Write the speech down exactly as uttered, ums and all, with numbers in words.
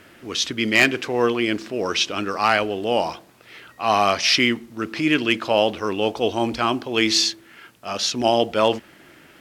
was to be mandatorily enforced under Iowa law. Uh, she repeatedly called her local hometown police, uh, small Bellevue